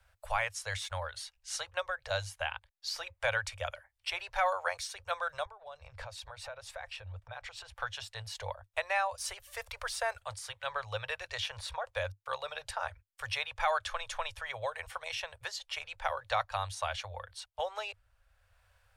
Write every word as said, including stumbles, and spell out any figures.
quiets their snores. Sleep Number does that. Sleep better together. J D Power ranks Sleep Number number one in customer satisfaction with mattresses purchased in-store. And now, save fifty percent on Sleep Number Limited Edition Smart Bed for a limited time. For J D Power twenty twenty-three award information, visit j d power dot com slash awards. Only